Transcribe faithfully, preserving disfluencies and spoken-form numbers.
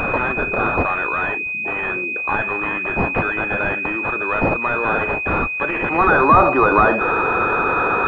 kind of thoughts on it right, and I believe it's a journey that I do for the rest of my life, but it's one I love doing. Like,